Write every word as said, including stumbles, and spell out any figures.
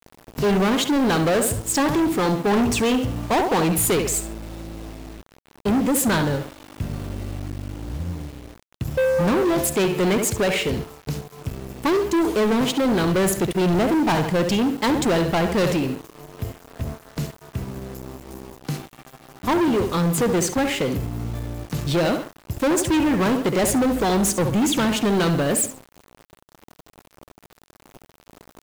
irrational numbers starting from zero point three or zero point six in this manner. Now let's take the next question. Find two irrational numbers between eleven by thirteen and twelve by thirteen. How will you answer this question? Here, first we will write the decimal forms of these rational numbers.